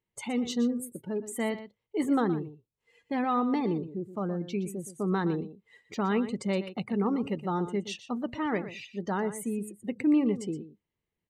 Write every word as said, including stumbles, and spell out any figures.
Tensions, the Pope said, is money. There are many who follow Jesus for money, trying to take economic advantage of the parish, the diocese, the community.